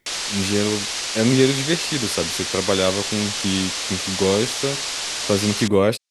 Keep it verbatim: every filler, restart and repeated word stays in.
Um dinheiro, era um dinheiro divertido, sabe? Você trabalhava com o que, com o que gosta, fazendo o que gosta.